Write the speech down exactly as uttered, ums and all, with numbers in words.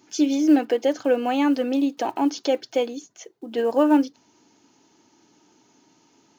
L'activisme peut être le moyen de militants anticapitalistes ou de revendications